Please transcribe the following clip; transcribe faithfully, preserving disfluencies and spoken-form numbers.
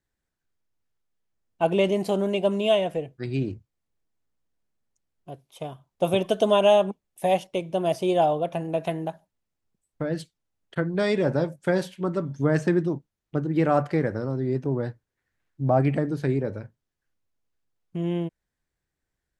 अगले दिन सोनू निगम नहीं आया फिर? नहीं। अच्छा, तो फिर तो तुम्हारा फेस्ट एकदम ऐसे ही रहा होगा, ठंडा ठंडा। फेस्ट ठंडा ही रहता है फेस्ट, मतलब वैसे भी तो, मतलब ये रात का ही रहता है ना, तो ये तो वै बाकी टाइम तो सही रहता है। हम्म।